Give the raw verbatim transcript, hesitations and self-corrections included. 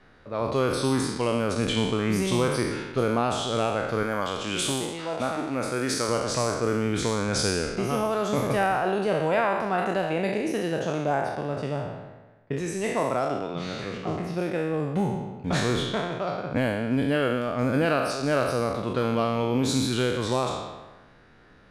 Ale to je súvisí podľa mňa s niečím úplne iným. Sú veci, ktoré máš ráda, ktoré nemáš. Čiže sú nákupné strediska v Bratislave, ktoré mi vyslovene nesedia. Ty si hovoril, že sa ťa ľudia boja, o tom aj teda vieme, kedy ste ťa začali báť podľa teba? Keď si si nechal bradu, podľa mňa trošku. Keď si prvýkrát bol bum. Myslíš? Nie, neviem, nerad, nerad sa na túto tému bavím, lebo myslím si, že je to zvlášť.